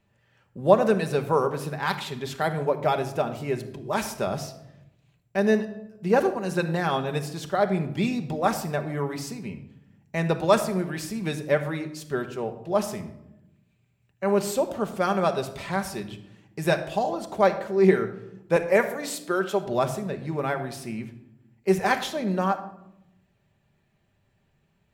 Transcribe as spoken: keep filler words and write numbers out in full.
One of them is a verb, it's an action describing what God has done. He has blessed us. And then the other one is a noun, and it's describing the blessing that we are receiving. And the blessing we receive is every spiritual blessing. And what's so profound about this passage is that Paul is quite clear that every spiritual blessing that you and I receive is actually not